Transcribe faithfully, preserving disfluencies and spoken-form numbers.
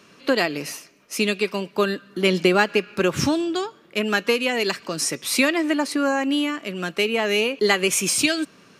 electorales, sino que con, con el debate profundo en materia de las concepciones de la ciudadanía, en materia de la decisión